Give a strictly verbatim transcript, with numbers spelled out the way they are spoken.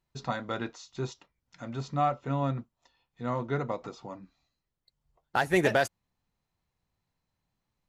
this time, but it's just I'm just not feeling, you know, good about this one. I think the best